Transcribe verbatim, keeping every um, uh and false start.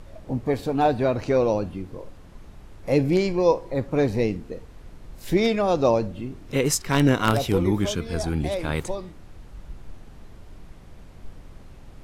un personaggio archeologico, è vivo e presente. Fino ad oggi. Er ist keine archäologische Persönlichkeit.